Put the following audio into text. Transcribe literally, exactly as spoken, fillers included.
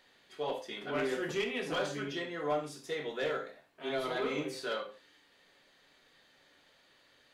twelve teams. West I mean, Virginia's West Virginia runs the table they're in. You Absolutely. know what I mean? So.